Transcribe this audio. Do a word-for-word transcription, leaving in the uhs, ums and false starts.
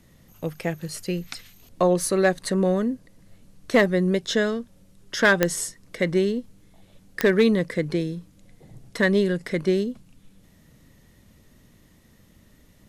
of Cap Estate. Also left to mourn, Kevin Mitchell, Travis Kadey, Karina Kadey, Tanil Kadey,